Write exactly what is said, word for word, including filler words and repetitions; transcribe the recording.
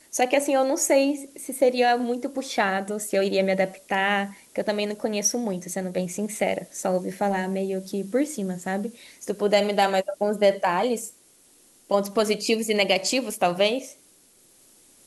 Só que assim, eu não sei se seria muito puxado, se eu iria me adaptar, que eu também não conheço muito, sendo bem sincera. Só ouvi falar meio que por cima, sabe? Se tu puder me dar mais alguns detalhes, pontos positivos e negativos, talvez.